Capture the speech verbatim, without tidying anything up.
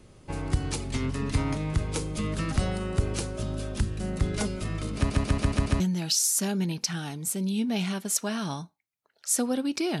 And there's so many times, and you may have as well. So what do we do?